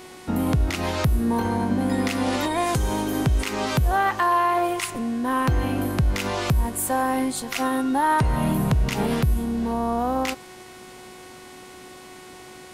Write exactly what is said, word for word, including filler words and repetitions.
Moment, your eyes and mine, not such a fine line anymore.